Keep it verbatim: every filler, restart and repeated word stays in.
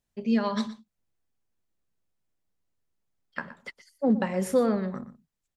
一定要用白色的吗？